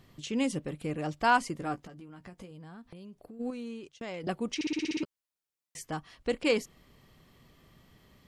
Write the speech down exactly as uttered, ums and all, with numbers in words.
cinese perché in realtà si tratta di una catena in cui c'è la cucina perché